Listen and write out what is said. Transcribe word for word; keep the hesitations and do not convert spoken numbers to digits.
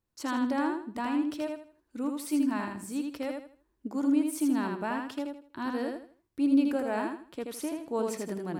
चान्दआ दाइन खेब, रूप सिंहआ जि खेब, गुरमीत सिंहआ बा खेब आरो पिन्नीगरआ खेबसे ग'ल सोदोंमोन।